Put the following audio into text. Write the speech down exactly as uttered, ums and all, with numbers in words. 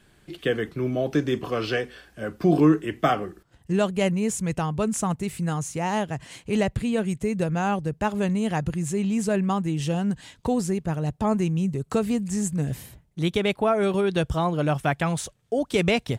qu'avec nous, monter des projets pour eux et par eux. L'organisme est en bonne santé financière et la priorité demeure de parvenir à briser l'isolement des jeunes causé par la pandémie de covid dix-neuf. Les Québécois heureux de prendre leurs vacances au Québec